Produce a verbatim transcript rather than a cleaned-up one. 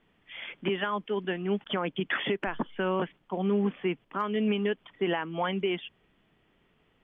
des gens autour de nous qui ont été touchés par ça. Pour nous, c'est prendre une minute, c'est la moindre des choses.